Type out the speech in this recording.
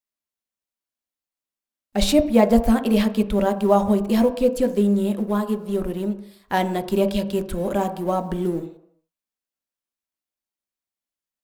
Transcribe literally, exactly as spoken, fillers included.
A shape ya njata iri hakitwo rangi wa white iharukitio thiini wa githiururi na kiria kihakitwo rangi wa blue.